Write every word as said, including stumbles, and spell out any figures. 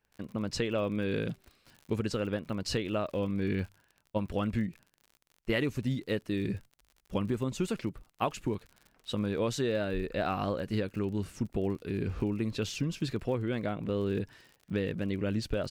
når man taler om, øh, hvorfor det er så relevant, når man taler om, øh, om Brøndby. Det er det jo fordi, at øh, Brøndby har fået en søsterklub, Augsburg, som øh, også er, øh, er ejet af det her Global Football øh, Holding. Så jeg synes, vi skal prøve at høre en gang, hvad, øh, hvad, hvad Nikolaj Lisberg